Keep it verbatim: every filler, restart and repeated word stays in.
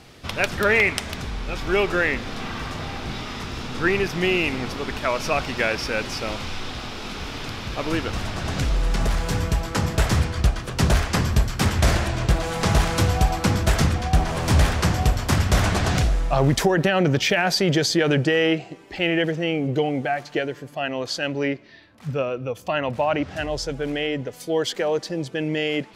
That's green. That's real green. Green is mean, which is what the Kawasaki guy said, so I believe it. Uh, we tore it down to the chassis just the other day, painted everything, going back together for final assembly. The, the final body panels have been made, the floor skeleton's been made.